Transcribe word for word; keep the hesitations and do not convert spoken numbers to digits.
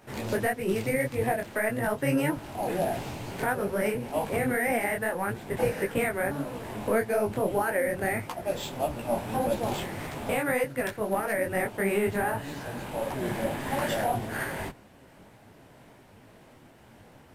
Would that be easier if you had a friend helping you? Oh, yeah. Probably. Amber A, I bet, wants to take the camera or go put water in there. I bet she'd love to help you. Amber A's going to put water in there for you, Josh.